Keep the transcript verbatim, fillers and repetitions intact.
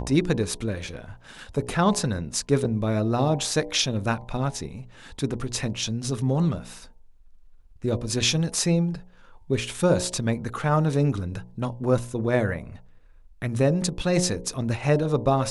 deeper displeasure, the countenance given by a large section of that party to the pretensions of Monmouth. The opposition, it seemed, wished first to make the crown of England not worth the wearing, and then to place it on the head of a bastard